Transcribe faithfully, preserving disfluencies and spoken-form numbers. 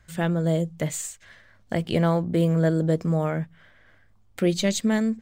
family, this, like, you know, being a little bit more pre-judgment.